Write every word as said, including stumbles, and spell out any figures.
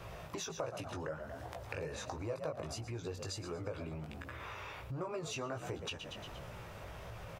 Su partitura, redescubierta a principios de este siglo en Berlín, no menciona fecha.